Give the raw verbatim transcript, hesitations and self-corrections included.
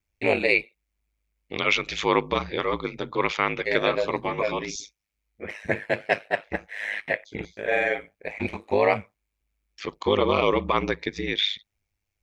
ولا ايه؟ الأرجنتين في أوروبا يا راجل، ده الجغرافيا عندك يا كده هلا خربانة بالجملة دي. خالص. آه، احنا في الكورة. في الكورة بقى أوروبا عندك كتير.